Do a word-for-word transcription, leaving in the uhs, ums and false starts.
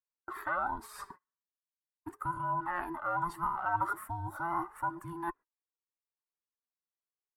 chaos met corona en alles waar alle gevolgen van dienen.